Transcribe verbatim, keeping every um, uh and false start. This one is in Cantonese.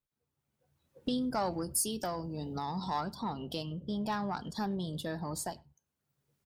邊個會知道元朗海棠徑邊間雲吞麵最好食